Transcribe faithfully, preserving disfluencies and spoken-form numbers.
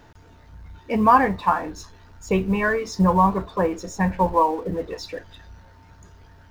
In modern times, Saint Mary's no longer plays a central role in the district.